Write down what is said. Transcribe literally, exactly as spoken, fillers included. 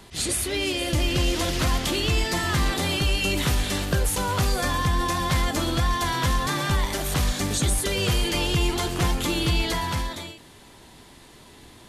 Je suis libre quoi qu'il arrive. I'm so alive, alive. Je suis libre quoi qu'il arrive.